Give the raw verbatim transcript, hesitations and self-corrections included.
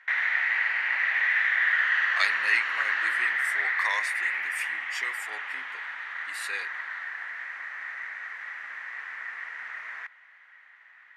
I make my living forecasting the future for people, he said.